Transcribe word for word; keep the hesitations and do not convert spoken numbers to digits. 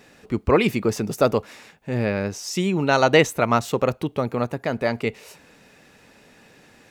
più prolifico, essendo stato eh, sì un ala destra, ma soprattutto anche un attaccante, anche